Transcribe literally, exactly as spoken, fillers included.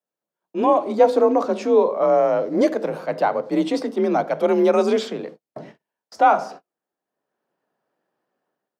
Но я все равно хочу э, некоторых хотя бы перечислить имена, которые мне разрешили. Стас.